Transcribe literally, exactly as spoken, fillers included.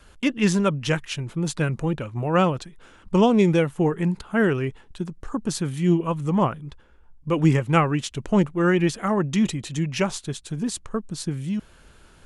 It is an objection from the standpoint of morality, belonging therefore entirely to the purposive view of the mind. But we have now reached a point where it is our duty to do justice to this purposive view.